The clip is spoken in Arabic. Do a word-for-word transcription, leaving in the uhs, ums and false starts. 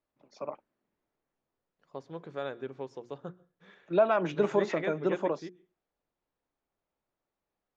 الصراحه. خلاص ممكن فعلا اديله فرصه بصراحه. لا لا مش اديله بس في فرصه، انت حاجات اديله بجد فرص. كتير.